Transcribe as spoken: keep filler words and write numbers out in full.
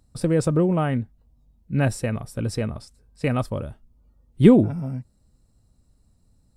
Cerveza Broline näst senast, eller senast. Senast var det. Jo! Aha.